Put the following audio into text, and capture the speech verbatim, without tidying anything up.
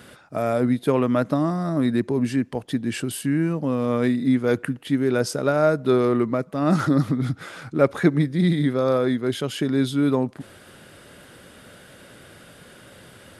à huit heures le matin, il n'est pas obligé de porter des chaussures, euh, il va cultiver la salade euh, le matin, l'après-midi, il va, il va chercher les œufs dans le